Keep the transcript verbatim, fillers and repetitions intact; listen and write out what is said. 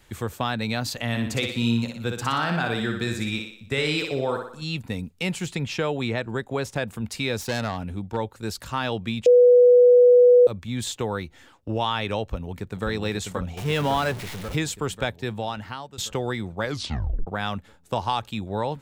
for finding us and taking the time out of your busy day or evening. Interesting show. We had Rick Westhead from T S N on, who broke this Kyle Beach abuse story wide open. We'll get the very latest from him on it, his perspective on how the story resonates around the hockey world.